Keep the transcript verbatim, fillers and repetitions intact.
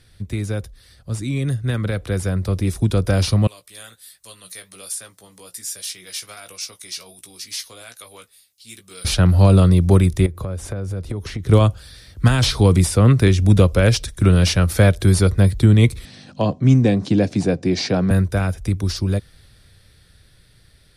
Intézet. Az én nem reprezentatív kutatásom alapján vannak ebből a szempontból tisztességes városok és autós iskolák, ahol hírből sem hallani borítékkal szerzett jogsikra. Máshol viszont, és Budapest különösen fertőzöttnek tűnik, a mindenki lefizetéssel ment át típusú leg...